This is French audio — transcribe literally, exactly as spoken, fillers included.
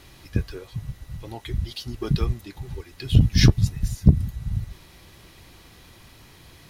Spectateurs, pendant que Bikini Bottom découvre les dessous du show business.